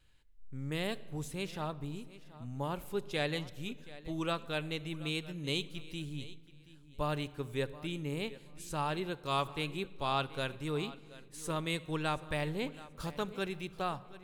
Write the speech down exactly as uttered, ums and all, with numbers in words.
में कुसै शा बी मर्फ चैलेंज गी पूरा करने दी मेद नेईं कीती ही, पर इक व्यक्ति ने सारी रकावटें गी पार करदे होई समें कोला पैह्‌लें खत्म करी दित्ता।